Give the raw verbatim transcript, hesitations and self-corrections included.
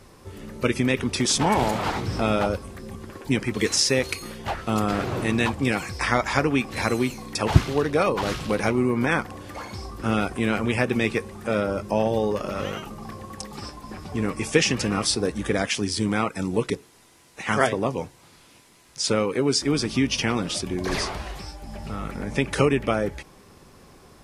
But if you make them too small, uh, you know, people get sick, uh, and then you know, how how do we how do we tell people where to go? Like, what? How do we do a map? Uh, you know, and we had to make it uh, all uh, you know efficient enough so that you could actually zoom out and look at half right. the level. So it was it was a huge challenge to do this. Uh, and I think coded by